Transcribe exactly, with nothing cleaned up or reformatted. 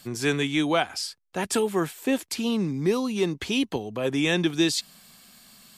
in the U S That's over fifteen million people by the end of this year.